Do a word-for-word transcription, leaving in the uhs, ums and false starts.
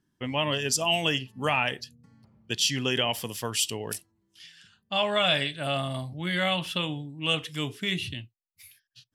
And why don't, it's only right that you lead off for the first story. All right. Uh, we also love to go fishing.